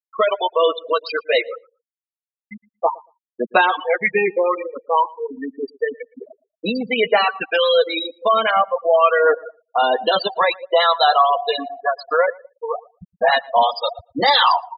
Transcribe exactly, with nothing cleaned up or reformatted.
incredible boats, what's your favorite? The Fountain. Everyday boating, the Fountain, you just take it. Easy adaptability, fun out in the water, uh, doesn't break down that often. That's correct? Correct. That's awesome. Now,